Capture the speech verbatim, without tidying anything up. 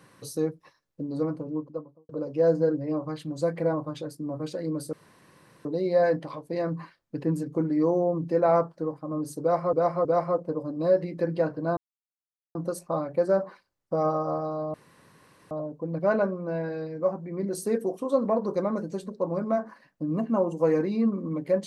الصيف، إنه زي ما أنت بتقول كده مرتبط بالأجازة اللي هي ما فيهاش مذاكرة، ما فيهاش أصلا، ما فيهاش أي مسؤولية. أنت حرفيا بتنزل كل يوم تلعب، تروح حمام السباحة سباحة سباحة، تروح النادي، ترجع تنام، تصحى، هكذا. فكنا فعلا آه، الواحد بيميل للصيف. وخصوصا برضه كمان ما تنساش نقطة مهمة، إن إحنا وصغيرين ما كانش